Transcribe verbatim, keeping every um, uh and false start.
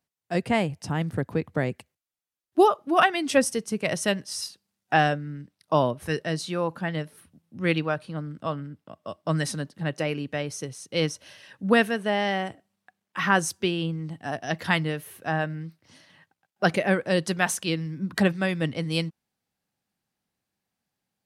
Okay, time for a quick break. What what I'm interested to get a sense um, of, as you're kind of really working on on on this on a kind of daily basis, is whether there has been a, a kind of um, like a, a Damaskian kind of moment in the